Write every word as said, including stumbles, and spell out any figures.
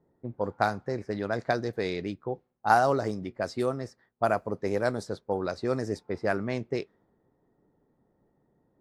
Importante, el señor alcalde Federico ha dado las indicaciones para proteger a nuestras poblaciones, especialmente